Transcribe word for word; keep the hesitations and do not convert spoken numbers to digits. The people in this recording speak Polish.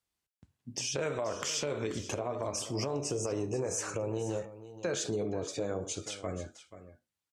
Drzewa, krzewy i trawa, służące za jedyne schronienie, też nie ułatwiają przetrwania.